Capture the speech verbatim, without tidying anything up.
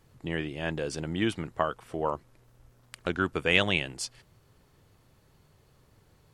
near the end as an amusement park for a group of aliens.